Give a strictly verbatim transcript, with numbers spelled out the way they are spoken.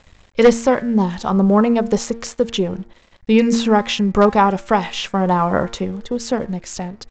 It is certain that, on the morning of the sixth of June, the insurrection broke out afresh for an hour or two, to a certain extent,